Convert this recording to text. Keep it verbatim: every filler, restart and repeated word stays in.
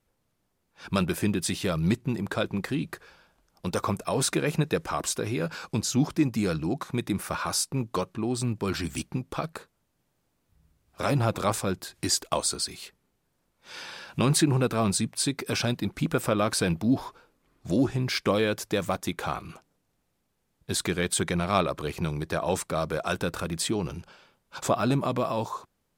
Man befindet sich ja mitten im Kalten Krieg, und da kommt ausgerechnet der Papst daher und sucht den Dialog mit dem verhassten, gottlosen Bolschewikenpack? Reinhard Raffald ist außer sich. neunzehnhundertdreiundsiebzig erscheint im Piper Verlag sein Buch »Wohin steuert der Vatikan?« Es gerät zur Generalabrechnung mit der Aufgabe alter Traditionen, vor allem aber auch